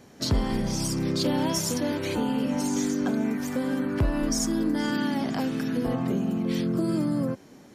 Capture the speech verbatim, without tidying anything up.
Just, just a piece of the person that I could be. Ooh.